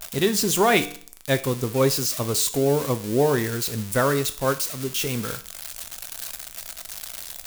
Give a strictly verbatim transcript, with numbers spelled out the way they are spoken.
"It is his right," echoed the voices of a score of warriors in various parts of the chamber.